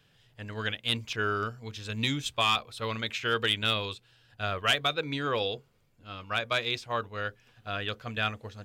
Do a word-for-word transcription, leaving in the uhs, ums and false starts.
and we're going to enter, which is a new spot. So I want to make sure everybody knows, uh, right by the mural, um, right by Ace Hardware. Uh, you'll come down, of course, on